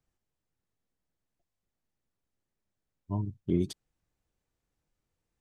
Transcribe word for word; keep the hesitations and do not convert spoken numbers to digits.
Ngon. Chị